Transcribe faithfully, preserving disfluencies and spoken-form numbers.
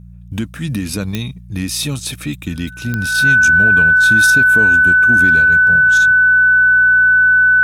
Depuis des années, les scientifiques et les cliniciens du monde entier s'efforcent de trouver la réponse.